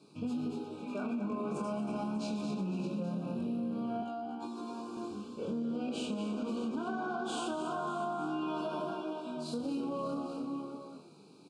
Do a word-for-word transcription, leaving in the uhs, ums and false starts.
让我再看清你的脸，眼泪水会那双眼，随我